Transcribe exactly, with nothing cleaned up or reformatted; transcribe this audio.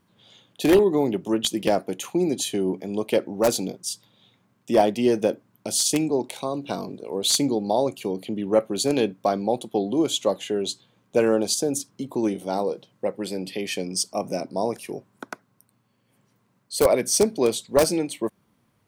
Today we're going to bridge the gap between the two and look at resonance, the idea that a single compound or a single molecule can be represented by multiple Lewis structures that are in a sense equally valid representations of that molecule. So at its simplest, resonance refers